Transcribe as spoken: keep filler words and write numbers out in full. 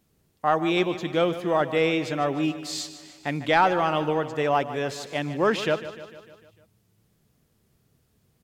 Are we able to go through our days and our weeks and gather on a Lord's Day like this and worship